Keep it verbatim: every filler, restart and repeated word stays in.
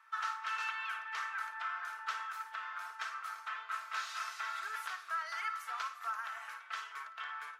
You set my lips on fire.